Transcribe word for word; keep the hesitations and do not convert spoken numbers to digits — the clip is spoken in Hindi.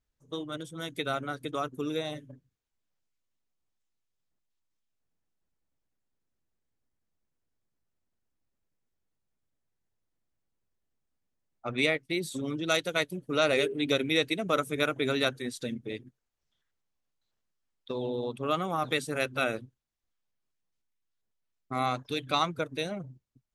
तो मैंने सुना है केदारनाथ के द्वार खुल गए हैं। अभी एटलीस्ट जून जुलाई तक आई थिंक खुला रहेगा, क्योंकि गर्मी रहती है ना, बर्फ वगैरह पिघल जाती है इस टाइम पे। तो थोड़ा ना वहाँ पे ऐसे रहता है। हाँ तो एक काम करते हैं ना,